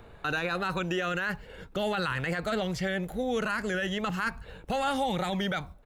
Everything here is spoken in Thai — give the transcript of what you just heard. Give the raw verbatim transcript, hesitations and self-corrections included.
นะครับมาคนเดียวนะก็วันหลังนะครับก็ลองเชิญคู่รักหรืออะไรอย่างนี้มาพักเพราะว่าห้องเรามีแบบ